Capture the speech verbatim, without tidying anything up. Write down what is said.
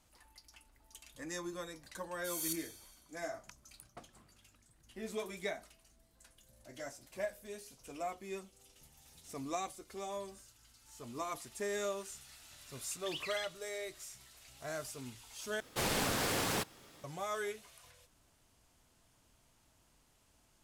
And then we're gonna come right over here. Now, here's what we got. I got some catfish, some tilapia, some lobster claws, some lobster tails, some snow crab legs. I have some shrimp, amari,